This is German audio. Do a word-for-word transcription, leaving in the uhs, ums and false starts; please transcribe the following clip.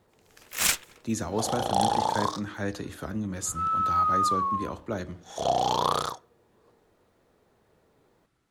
Diese Auswahl von Möglichkeiten halte ich für angemessen, und dabei sollten wir auch bleiben.